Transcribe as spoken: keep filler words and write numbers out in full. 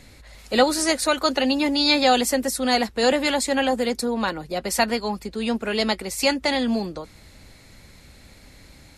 El abuso sexual contra niños, niñas y adolescentes es una de las peores violaciones a los derechos humanos y a pesar de que constituye un problema creciente en el mundo.